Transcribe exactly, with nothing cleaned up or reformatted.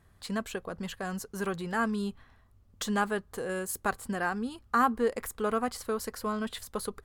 ci na przykład mieszkając z rodzinami, czy nawet z partnerami, aby eksplorować swoją seksualność w sposób